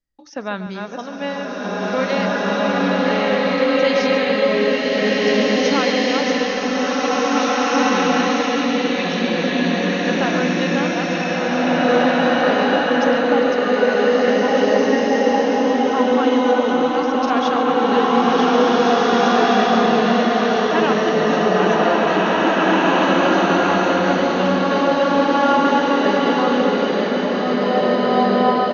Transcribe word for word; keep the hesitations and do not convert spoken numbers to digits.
Çok seven bir insanım ve böyle, eee, işte, üç ayda biraz mesela önceden, eee, işte, kampanyalar olurdu. İşte, çarşamba günleri gelir, her hafta gidiyordum her seferinde. Ondan önceki hafta, eee, eee, eee,